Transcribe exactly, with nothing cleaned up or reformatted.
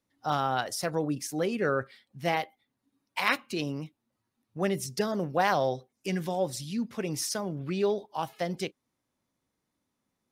uh, several weeks later that acting, when it's done well, involves you putting some real authentic